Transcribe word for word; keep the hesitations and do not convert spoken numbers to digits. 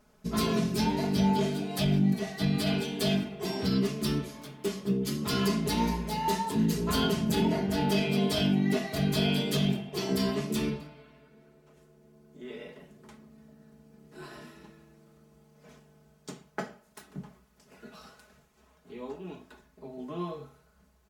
İyi oldu mu? Oldu.